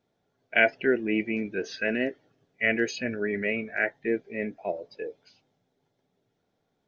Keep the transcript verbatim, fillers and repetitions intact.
After leaving the Senate, Anderson remained active in politics.